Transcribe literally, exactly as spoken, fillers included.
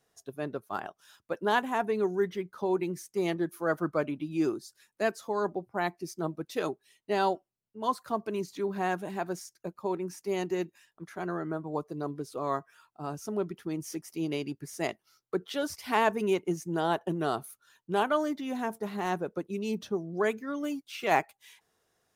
Vendor file, but not having a rigid coding standard for everybody to use. That's horrible practice number two. Now, most companies do have, have a, a coding standard. I'm trying to remember what the numbers are, uh, somewhere between sixty and eighty percent. But just having it is not enough. Not only do you have to have it, but you need to regularly check